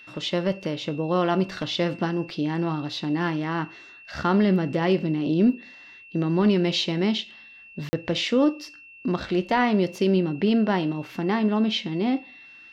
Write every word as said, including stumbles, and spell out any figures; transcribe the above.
חושבת שבורא עולם מתחשב בנו כי ינואר השנה היה חם למדי ונעים, עם המון ימי שמש, ופשוט מחליטה אם יוצאים עם הבימבה, עם האופניים, לא משנה,